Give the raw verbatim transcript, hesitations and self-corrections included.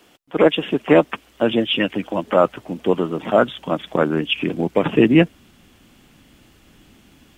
Durante esse tempo, a gente entra em contato com todas as rádios com as quais a gente firmou parceria